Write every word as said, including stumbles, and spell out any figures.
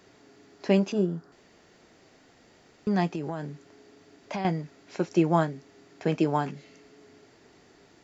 twenty, ninety-one, ten, fifty-one, twenty-one.